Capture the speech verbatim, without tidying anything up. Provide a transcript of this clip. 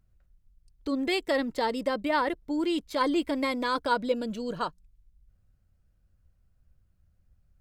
तुं'दे कर्मचारी दा ब्यहार पूरी चाल्ली कन्नै नाकाबले मंजूर हा।